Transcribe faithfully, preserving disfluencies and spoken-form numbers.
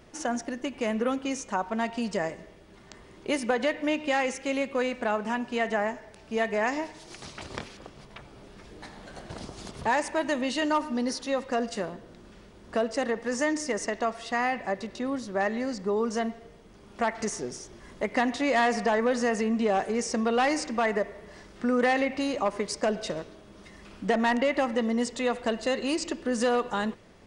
सांस्कृतिक केंद्रों की स्थापना की जाए। इस बजट में क्या इसके लिए कोई प्रावधान किया जाए किया गया है? As per the vision of Ministry of Culture, culture represents a set of shared attitudes, values, goals and practices. A country as diverse as India is symbolized by the plurality of its culture. The mandate of the Ministry of Culture is to preserve and